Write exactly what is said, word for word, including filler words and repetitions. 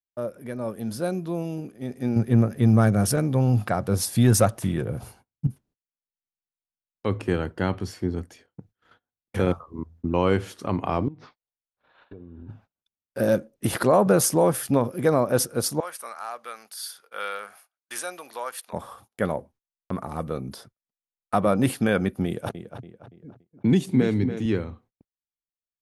Äh, genau, in Sendung, in, in, in meiner Sendung gab es viel Satire. Okay, da gab es viel Satire. Ja. Ähm, läuft am Abend. Äh, ich glaube, es läuft noch, genau, es, es läuft am Abend, äh, die Sendung läuft noch, genau, am Abend. Aber nicht mehr mit mir. Nicht mehr mit dir.